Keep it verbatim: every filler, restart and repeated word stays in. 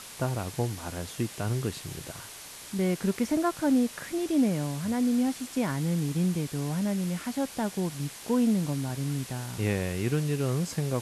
다라고 말할 수 있다는 것입니다. 네, 그렇게 생각하니 큰일이네요. 하나님이 하시지 않은 일인데도 하나님이 하셨다고 믿고 있는 것 말입니다. 예, 이런 일은 생각